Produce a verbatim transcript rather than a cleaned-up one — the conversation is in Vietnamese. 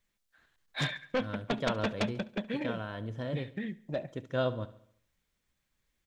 À, cứ cho là vậy đi, cứ cho là như thế đi. Dạ. Chết cơm mà.